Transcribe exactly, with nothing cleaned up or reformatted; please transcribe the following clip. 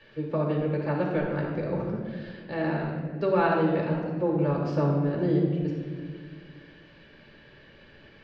vad vi brukar kalla för en I P O. Eh, då är det ju ett, ett bolag som nyintroducerar